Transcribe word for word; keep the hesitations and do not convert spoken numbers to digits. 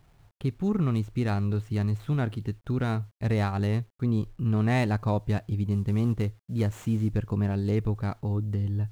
che pur non ispirandosi a nessuna architettura reale, quindi non è la copia evidentemente di Assisi per come era all'epoca o del